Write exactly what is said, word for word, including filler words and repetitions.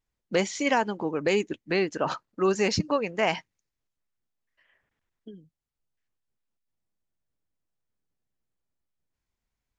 메시라는 곡을 매일, 들- 매일 들어. 로즈의 신곡인데, 음,